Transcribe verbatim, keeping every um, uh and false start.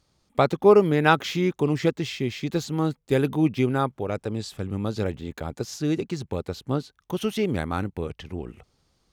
پتہٕ کوٚر میناکشی کنۄہ شیتھ تہٕ شیٖشیٖتھ تھس منٛز تیلگو جیٖونا پوراتمس فلمہِ منٛز رجنی کانتَس سۭتۍ أکِس بٲتس منٛز خصوٗصی مہمان پٲٹھۍ رول۔